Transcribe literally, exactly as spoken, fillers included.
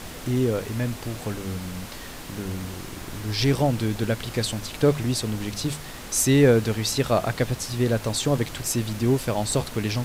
et, euh, et même pour le, le, le gérant de, de l'application TikTok, lui son objectif c'est euh, de réussir à, à captiver l'attention avec toutes ces vidéos, faire en sorte que les gens